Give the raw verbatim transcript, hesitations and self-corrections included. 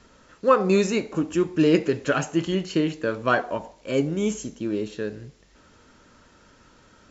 What music could you play to drastically change the vibe of any situation?